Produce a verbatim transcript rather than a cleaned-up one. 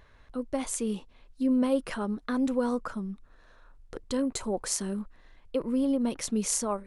Oh, Bessie, you may come and welcome, but don't talk so. It really makes me sorry.